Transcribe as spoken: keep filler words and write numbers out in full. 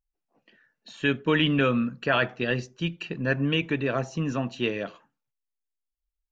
Ce polynôme caractéristique n'admet que des racines entières.